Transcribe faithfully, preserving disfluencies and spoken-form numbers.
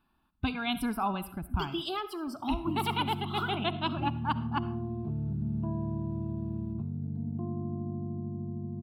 But your answer is always Chris Pine. But the answer is always Chris Pine. Like,